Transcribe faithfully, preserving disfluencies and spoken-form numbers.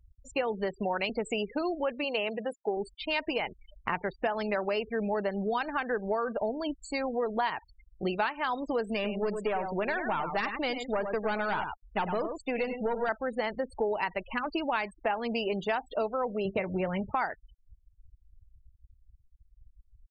Skills this morning to see who would be named the school's champion. After spelling their way through more than one hundred words, only two were left. Levi Helms was named Woodsdale's winner, while Zach Minch was the runner-up. Now, both students will represent the school at the county-wide spelling bee in just over a week at Wheeling Park.